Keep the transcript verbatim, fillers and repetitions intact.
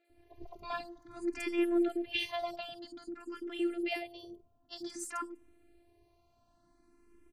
মাইক্রোস্টেলের মতো বিশাল আকারের বিদ্যুৎ প্রকল্প ইউরোপে আর নেই। It is strong.